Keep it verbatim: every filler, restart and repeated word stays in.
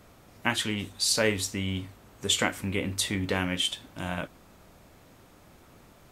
actually saves the, the strap from getting too damaged. Uh,